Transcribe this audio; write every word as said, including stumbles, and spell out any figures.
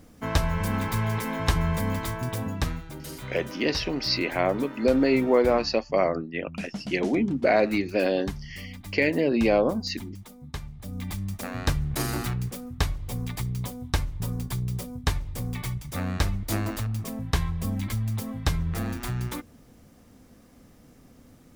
Ad d-yas umsiḥer mebla ma iwala asafar-nni, ad t-yawi mbeɛd iban kan ad yerren seg-s.